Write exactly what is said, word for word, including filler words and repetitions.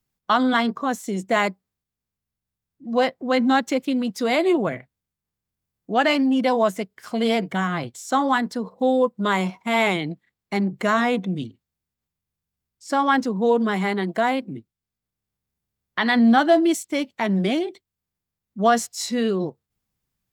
online courses that were, were not taking me to anywhere. What I needed was a clear guide, someone to hold my hand and guide me. Someone to hold my hand and guide me. And another mistake I made was to